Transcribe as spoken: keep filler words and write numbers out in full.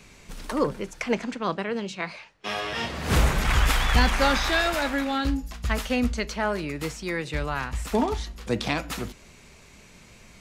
Oh, it's kind of comfortable, better than a chair. That's our show, everyone. I came to tell you this year is your last. What? They can't